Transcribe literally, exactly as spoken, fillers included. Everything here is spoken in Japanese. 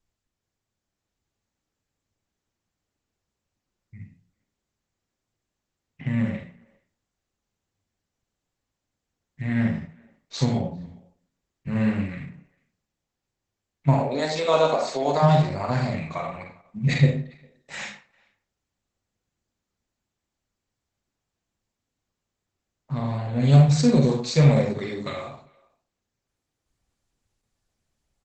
うん、うん、そう、うん。まあ、親父がだから相談相手にならへんからもう、ね、ああ、もういや、もうすぐどっちでもええとか言うから、